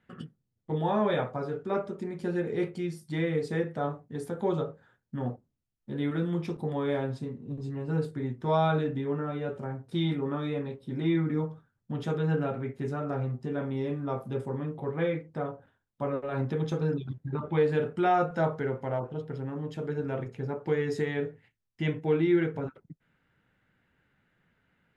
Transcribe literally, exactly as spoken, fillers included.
Como, ah, vea, para hacer plata tiene que hacer X, Y, Z, esta cosa. No, el libro es mucho como de ense- enseñanzas espirituales, vive una vida tranquila, una vida en equilibrio. Muchas veces la riqueza la gente la mide en la- de forma incorrecta. Para la gente muchas veces la riqueza puede ser plata, pero para otras personas muchas veces la riqueza puede ser tiempo libre. Pasar-